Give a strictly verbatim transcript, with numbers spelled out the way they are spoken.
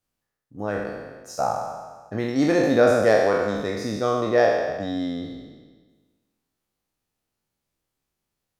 Like, stop. I mean, even if he doesn't get what he thinks he's going to get, the